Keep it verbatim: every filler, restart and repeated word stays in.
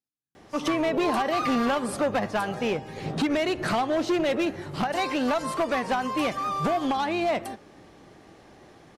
खामोशी में भी हर एक लफ्ज को पहचानती है, कि मेरी खामोशी में भी हर एक लफ्ज को पहचानती है, वो माही है।